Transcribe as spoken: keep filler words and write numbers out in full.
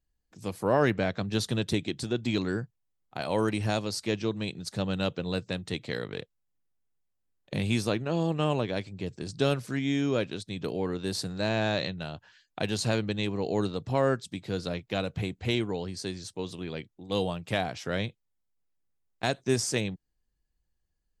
the Ferrari back, I'm just going to take it to the dealer. I already have a scheduled maintenance coming up and let them take care of it. And he's like, no, no, like I can get this done for you. I just need to order this and that. And uh, I just haven't been able to order the parts because I got to pay payroll. He says he's supposedly like low on cash, right? At this same